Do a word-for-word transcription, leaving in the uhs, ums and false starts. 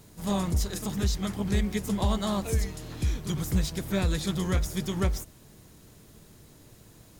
Wand ist doch nicht mein Problem, geht's um Ohrenarzt. Du bist nicht gefährlich und du rappst wie du rappst.